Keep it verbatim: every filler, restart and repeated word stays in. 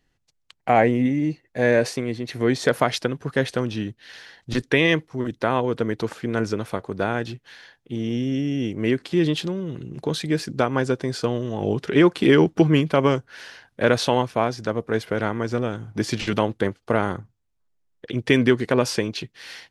Aí, é, assim, a gente foi se afastando por questão de, de tempo e tal. Eu também tô finalizando a faculdade. E meio que a gente não, não conseguia se dar mais atenção um ao outro. Eu que eu, por mim, tava. Era só uma fase, dava pra esperar, mas ela decidiu dar um tempo pra entender o que que ela sente.